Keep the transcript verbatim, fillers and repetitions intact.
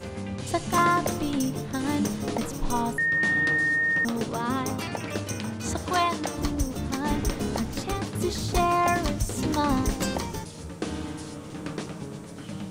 Sa kapihan, let's pause a while. Sa kwentuhan, a chance to share a smile.